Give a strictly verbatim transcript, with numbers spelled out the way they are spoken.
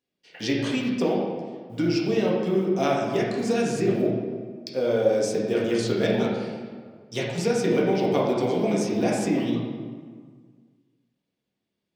J'ai pris le temps de jouer un peu à Yakuza Zero heu, cette dernière semaine. Yakuza, c'est vraiment j'en parle de temps en temps, mais c'est la série